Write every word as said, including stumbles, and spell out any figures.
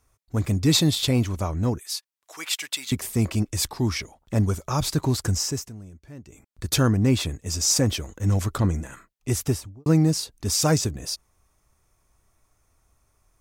When conditions change without notice, quick strategic thinking is crucial. And with obstacles consistently impending, determination is essential in overcoming them. It's this willingness, decisiveness,